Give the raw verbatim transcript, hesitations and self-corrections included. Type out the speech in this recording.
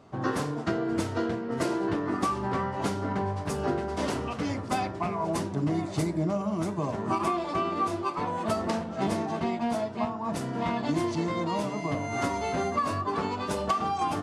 A big fat mama with the meat shaking on the ball. Big fat mama, meat shaking on the ball.